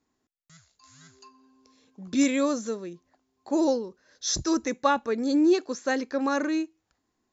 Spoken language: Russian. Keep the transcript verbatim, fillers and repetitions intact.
березовый колу что ты папа не не кусали комары